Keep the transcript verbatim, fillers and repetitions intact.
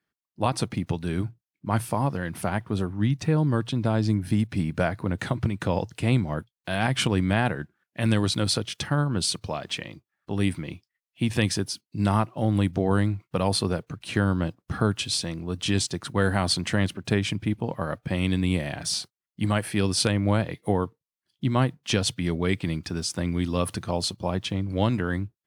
Lots of people do. My father, in fact, was a retail merchandising V P back when a company called Kmart actually mattered, and there was no such term as supply chain. Believe me, he thinks it's not only boring, but also that procurement, purchasing, logistics, warehouse, and transportation people are a pain in the ass. You might feel the same way, or you might just be awakening to this thing we love to call supply chain, wondering